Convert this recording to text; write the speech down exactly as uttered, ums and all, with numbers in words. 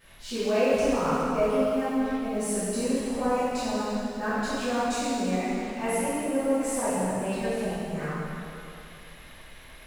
She waved him off, begging him in a subdued, quiet tone not to draw too near, as any little excitement made her faint now.